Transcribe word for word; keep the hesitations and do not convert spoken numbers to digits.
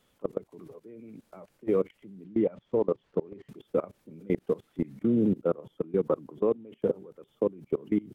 per kurdabin ارتش ملی امسال از تاریخ بیست و هفتم مه تا سی جون در استرالیا برگزار میشه و در سال جاری